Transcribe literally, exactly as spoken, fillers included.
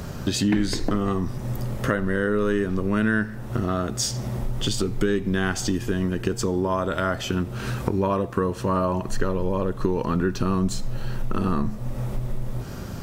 Just use um, primarily in the winter. Uh, it's just a big nasty thing that gets a lot of action, a lot of profile. It's got a lot of cool undertones. Um,